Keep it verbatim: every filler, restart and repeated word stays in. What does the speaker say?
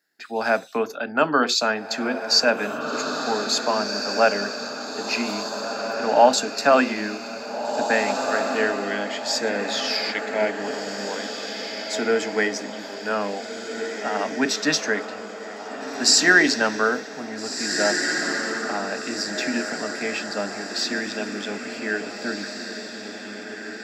will have both a number assigned to it, seven, which will correspond with a letter, the G. It will also tell you the bank right there where it actually says Chicago, Illinois. So those are ways that you will know uh, which district. The series number, when you look these up, uh, is in two different locations on here. The series number is over here, the thirty.